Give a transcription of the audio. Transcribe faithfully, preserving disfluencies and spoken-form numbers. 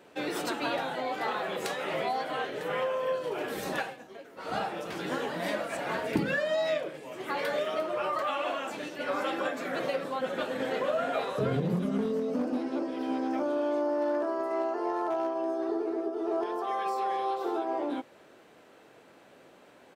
Used to be a full dance. But they would want to be